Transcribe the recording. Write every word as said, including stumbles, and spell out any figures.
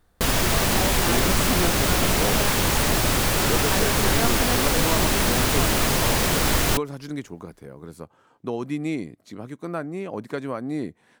그걸 사주는 게 좋을 것 같아요. 그래서 너 어디니? 지금 학교 끝났니? 어디까지 왔니?